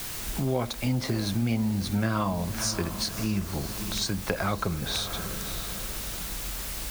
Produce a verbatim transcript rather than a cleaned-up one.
What enters men's mouths, it's evil, said the alchemist.